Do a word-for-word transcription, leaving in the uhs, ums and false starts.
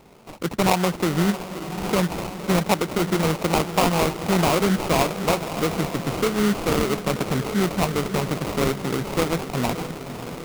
It's been almost a week since you know, public safety minister Mike Farnworth came out and said that this is the decision, so it's going to continue, Congress is going to declare it to a service or not.